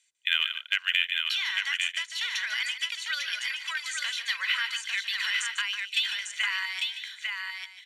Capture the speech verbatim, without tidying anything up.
you know, every day, you know. Yeah, every that's, day. that's so true. And I think it's really, it's an important discussion that we're having here because I think that, that